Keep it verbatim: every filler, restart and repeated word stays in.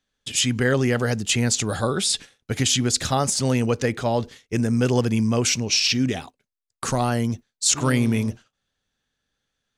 She barely ever had the chance to rehearse because she was constantly in what they called in the middle of an emotional shootout, crying, screaming. Mm.